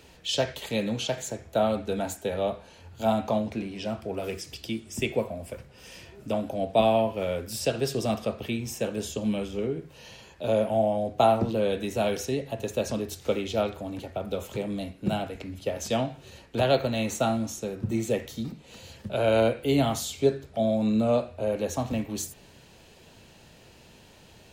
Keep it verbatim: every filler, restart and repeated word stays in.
chaque créneau, chaque secteur de Mastera rencontre les gens pour leur expliquer c'est quoi qu'on fait. Donc, on part euh, du service aux entreprises, service sur mesure. Euh, on parle euh, des A E C, attestation d'études collégiales qu'on est capable d'offrir maintenant avec l'unification, la reconnaissance euh, des acquis. Euh, et ensuite, on a euh, le centre linguistique.